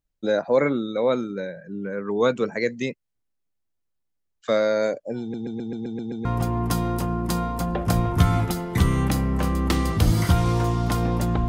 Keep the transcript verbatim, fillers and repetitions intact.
الحوار اللي هو ال- ال- الرواد والحاجات دي. ف